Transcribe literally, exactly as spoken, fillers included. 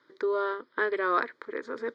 a, a grabar, por eso se